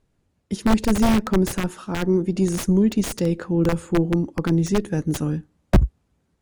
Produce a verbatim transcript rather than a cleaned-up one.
Ich möchte Sie, Herr Kommissar, fragen, wie dieses Multi-Stakeholder-Forum organisiert werden soll.